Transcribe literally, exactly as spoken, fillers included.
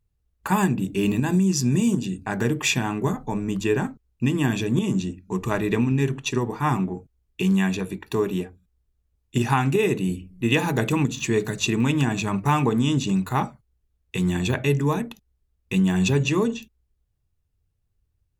kandi eine n'amaizi maingi agarikushangwa omu migyera n'enyanja nyingi otwariremu n'erikukira obuhango enyanja Victoria. Ihanga eri riri ahagati omu kicweka kirimu enyanja mpango nyingi nka enyanja Edward, enyanja George,